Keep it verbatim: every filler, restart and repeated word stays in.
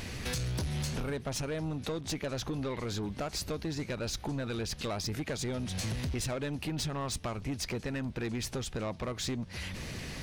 Repassarem tots i cadascun dels resultats, totes i cadascuna de les classificacions, i sabrem quins són els partits que tenen previstos per al pròxim